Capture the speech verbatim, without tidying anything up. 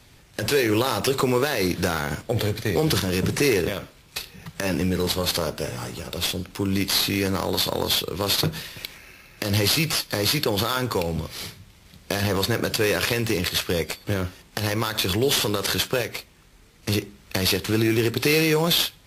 En twee uur later komen wij daar om te, repeteren. Om te gaan repeteren. Ja. En inmiddels was daar, ja, daar stond politie en alles, alles was er. En hij ziet, hij ziet ons aankomen. En hij was net met twee agenten in gesprek. Ja. En hij maakt zich los van dat gesprek. En hij zegt, willen jullie repeteren, jongens?